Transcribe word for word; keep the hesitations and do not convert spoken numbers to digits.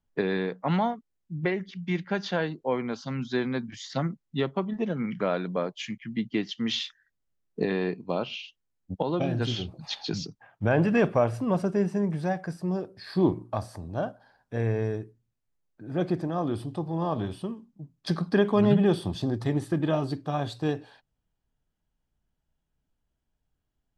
Ee, ama belki birkaç ay oynasam üzerine düşsem yapabilirim galiba. Çünkü bir geçmiş e, var. Bence de. Olabilir açıkçası. Bence de yaparsın. Masa tenisinin güzel kısmı şu aslında. Ee, raketini alıyorsun, topunu alıyorsun, çıkıp direkt Hı hı. oynayabiliyorsun. Şimdi teniste birazcık daha işte